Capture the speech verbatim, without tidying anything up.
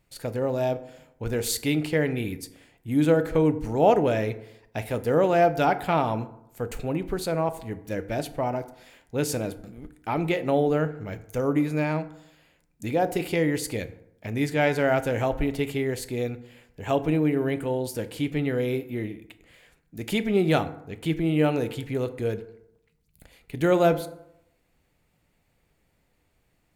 Caldera Lab with their skincare needs. Use our code BROADWAY at caldera lab dot com for twenty percent off your, their best product. Listen, as I'm getting older, in my thirties now, you got to take care of your skin. And these guys are out there helping you take care of your skin. They're helping you with your wrinkles. They're keeping your your they're keeping you young. They're keeping you young. They keep you look good. Caldera Labs